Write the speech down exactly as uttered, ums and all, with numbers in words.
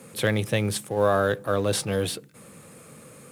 Is there any things for our, our listeners